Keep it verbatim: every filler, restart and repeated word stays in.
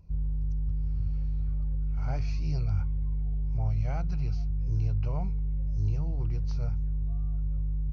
Афина, мой адрес не дом, не улица.